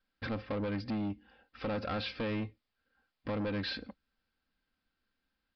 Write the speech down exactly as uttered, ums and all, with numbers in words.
paramedics die vanuit A S V paramedics